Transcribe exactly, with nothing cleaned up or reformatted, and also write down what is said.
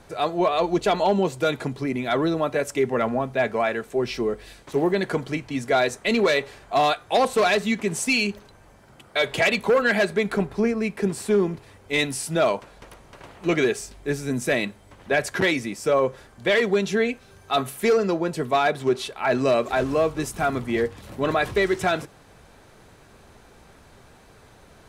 uh, which I'm almost done completing. I really want that skateboard. I want that glider for sure. So we're gonna complete these guys anyway. Uh, also, as you can see, uh, Caddy Corner has been completely consumed in snow. Look at this. This is insane. That's crazy. So very wintry. I'm feeling the winter vibes, which I love. I love this time of year. One of my favorite times.